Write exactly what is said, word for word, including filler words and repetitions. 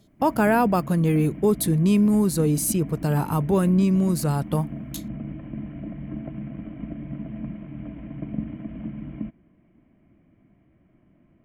Ọkara agbakọnyere otu n'ime ụzọ isii pụtara abụọ n'ime ụzọ atọ.